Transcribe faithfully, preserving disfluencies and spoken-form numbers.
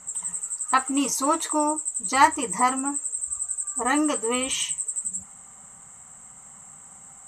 अपनी सोच को जाति, धर्म, रंग, द्वेष